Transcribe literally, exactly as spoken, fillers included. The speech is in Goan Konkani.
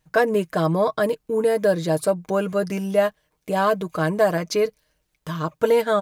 म्हाका निकामो आनी उण्या दर्ज्याचो बल्ब दिल्ल्या त्या दुकानदाराचेर तापलें हांव.